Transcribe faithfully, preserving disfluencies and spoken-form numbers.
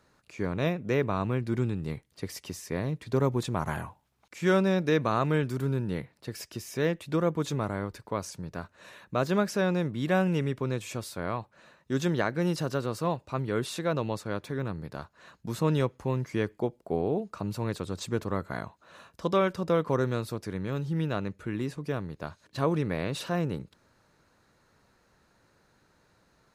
규현의 내 마음을 누르는 일, 잭스키스의 뒤돌아보지 말아요. 규현의 내 마음을 누르는 일, 잭스키스의 뒤돌아보지 말아요 듣고 왔습니다. 마지막 사연은 미랑님이 보내주셨어요. 요즘 야근이 잦아져서 밤 열 시가 넘어서야 퇴근합니다. 무선 이어폰 귀에 꼽고 감성에 젖어 집에 돌아가요. 터덜터덜 걸으면서 들으면 힘이 나는 플리 소개합니다. 자우림의 샤이닝.